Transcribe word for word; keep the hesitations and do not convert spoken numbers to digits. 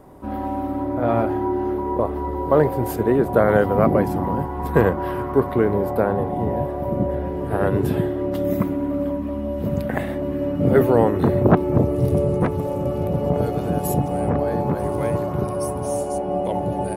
Uh, well, Wellington City is down over that way somewhere. Brooklyn is down in here. And over on, over there somewhere, way, way, way past this bump there.